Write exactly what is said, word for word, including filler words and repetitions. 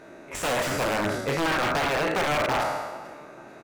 Esta es una campaña de terror.